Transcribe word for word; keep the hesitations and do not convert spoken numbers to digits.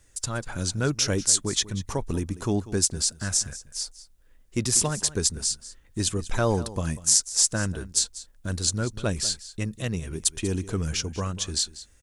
This type has no traits which can properly be called business assets. He dislikes business, is repelled by its standards, and has no place in any of its purely commercial branches.